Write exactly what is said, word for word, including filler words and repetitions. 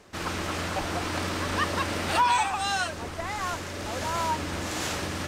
Watch out! Hold on.